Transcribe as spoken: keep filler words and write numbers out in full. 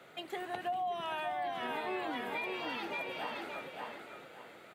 To the door.